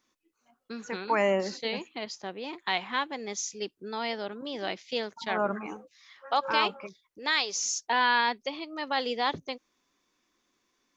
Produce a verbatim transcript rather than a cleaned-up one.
Uh-huh. Se puede decir. Sí, está bien. I haven't slept. No he dormido. I feel tired. No okay. Ah, okay. Nice. Uh, déjenme validar.